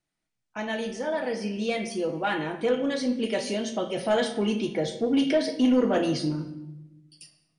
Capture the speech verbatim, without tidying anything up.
Analitzar la resiliència urbana té algunes implicacions pel que fa a les polítiques públiques i l'urbanisme.